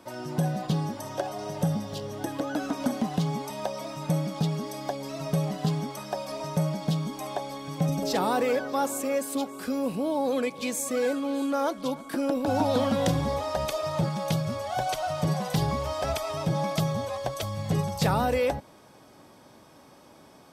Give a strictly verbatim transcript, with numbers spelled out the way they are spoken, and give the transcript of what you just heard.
चारे पासे सुख होण किसे नू ना दुख होण, चारे